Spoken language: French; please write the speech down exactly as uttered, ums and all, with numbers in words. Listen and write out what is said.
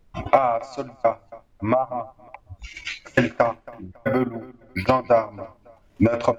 A. Soldat, marin, Celta, gabelou, gendarme, notre